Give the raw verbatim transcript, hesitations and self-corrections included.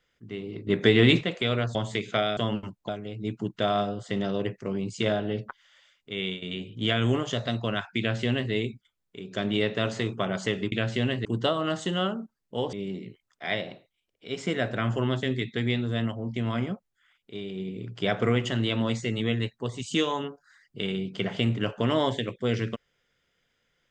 de, de periodistas que ahora son concejales, son concejales, diputados, senadores provinciales, eh, y algunos ya están con aspiraciones de eh, candidatarse para ser diputaciones de diputado nacional o eh, eh, esa es la transformación que estoy viendo ya en los últimos años, eh, que aprovechan, digamos, ese nivel de exposición, eh, que la gente los conoce, los puede reconocer